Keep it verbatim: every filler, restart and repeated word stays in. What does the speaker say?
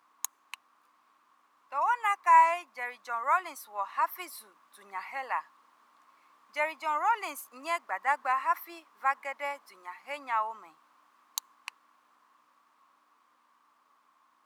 Towonakai Jerry John Rawlings wo Hafizu dunyahela. Jerry John Rawlings nye gbadagba hafi vagede dunyahenya ome.